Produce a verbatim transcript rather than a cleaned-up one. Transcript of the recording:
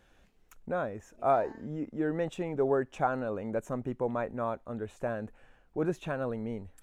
Nice. Yeah. Uh, you, you're mentioning the word channeling that some people might not understand. What does channeling mean?